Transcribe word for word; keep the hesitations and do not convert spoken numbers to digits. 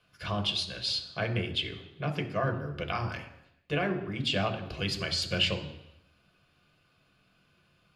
Consciousness, I made you, not the gardener, but I. Did I reach out and place my special